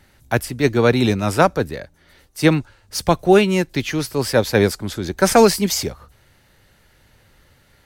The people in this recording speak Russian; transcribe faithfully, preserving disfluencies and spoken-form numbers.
о тебе говорили на Западе, тем спокойнее ты чувствовал себя в Советском Союзе. Касалось не всех.